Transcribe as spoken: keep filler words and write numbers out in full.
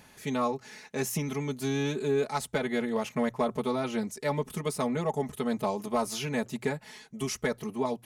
Afinal, a síndrome de uh, Asperger, eu acho que não é claro para toda a gente, é uma perturbação neurocomportamental de base genética do espectro do autismo